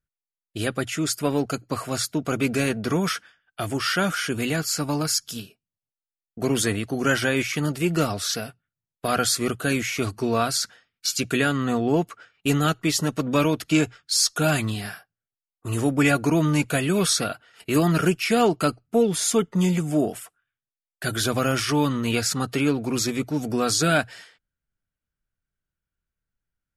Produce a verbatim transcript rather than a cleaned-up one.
Я почувствовал, как по хвосту пробегает дрожь, а в ушах шевелятся волоски. Грузовик угрожающе надвигался. Пара сверкающих глаз, стеклянный лоб и надпись на подбородке «Скания». У него были огромные колеса, и он рычал, как полсотни львов. Как завороженный я смотрел грузовику в глаза